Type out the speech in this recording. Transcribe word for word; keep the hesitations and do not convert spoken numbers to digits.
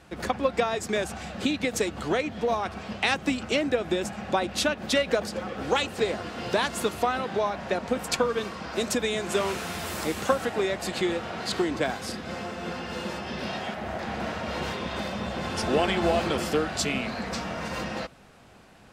A couple of guys miss. He gets a great block at the end of this by Chuck Jacobs right there. That's the final block that puts Turbin into the end zone. A perfectly executed screen pass. twenty-one to thirteen.